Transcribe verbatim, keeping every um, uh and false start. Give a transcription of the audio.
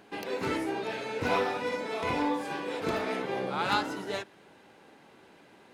À la sixième.